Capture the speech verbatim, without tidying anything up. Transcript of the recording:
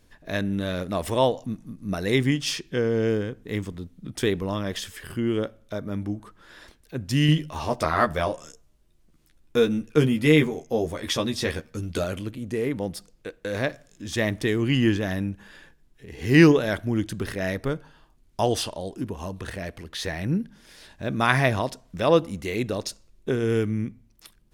En uh, nou, vooral Malevich, uh, een van de twee belangrijkste figuren uit mijn boek, die had daar wel een, een idee over. Ik zal niet zeggen een duidelijk idee, want uh, uh, zijn theorieën zijn heel erg moeilijk te begrijpen, als ze al überhaupt begrijpelijk zijn. Uh, maar hij had wel het idee dat um,